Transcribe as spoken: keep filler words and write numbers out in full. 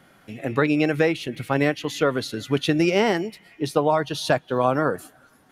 and bringing innovation to financial services, which in the end is the largest sector on earth.